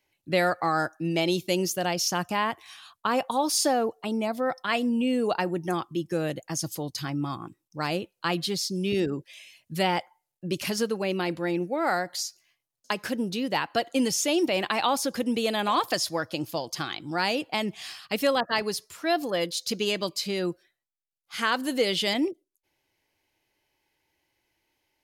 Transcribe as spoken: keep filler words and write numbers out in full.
There are many things that I suck at. I also, I never, I knew I would not be good as a full-time mom, right? I just knew that because of the way my brain works, I couldn't do that. But in the same vein, I also couldn't be in an office working full-time, right? And I feel like I was privileged to be able to have the vision,